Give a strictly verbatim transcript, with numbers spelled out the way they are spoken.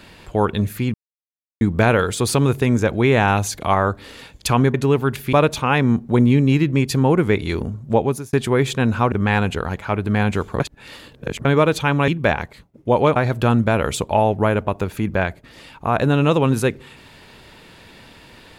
support and feedback do better. So some of the things that we ask are, tell me about delivered feedback about a time when you needed me to motivate you. What was the situation and how did the manager, like how did the manager approach it? Tell me about a time when I feedback. What would I have done better? So all write about the feedback. Uh, and then another one is like,